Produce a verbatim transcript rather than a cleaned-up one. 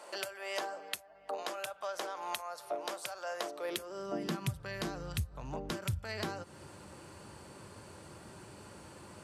Lo olvidado, como la pasamos. Fuimos a la disco y luego bailamos pegados, como perros pegados.